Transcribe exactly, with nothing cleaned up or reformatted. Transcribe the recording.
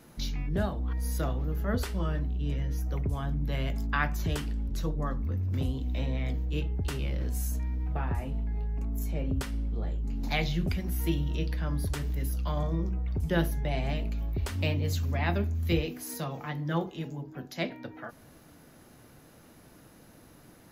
you know. So the first one is the one that I take to work with me, and it is by Teddy Blake. As you can see, it comes with its own dust bag, and it's rather thick, so I know it will protect the purse.